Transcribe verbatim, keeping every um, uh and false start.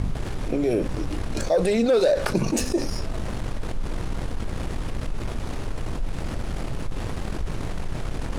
How do you know that?